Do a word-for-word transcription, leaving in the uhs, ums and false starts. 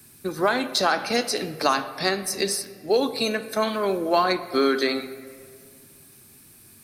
A white jacket and black pants is walking in front of a white building.